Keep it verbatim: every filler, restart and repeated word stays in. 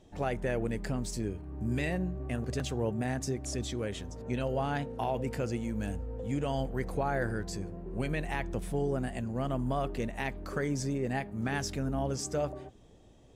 like that when it comes to men and potential romantic situations. You know why? All because of you men. You don't require her to. Women act the fool and, and run amok and act crazy and act masculine, all this stuff.